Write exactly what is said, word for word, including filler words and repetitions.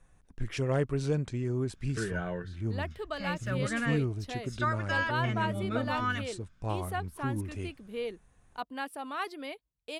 The picture I present to you is peaceful. Three hours. Okay, so we're going to start with that and we'll move on. Of सांस्कृतिक भेल अपना समाज में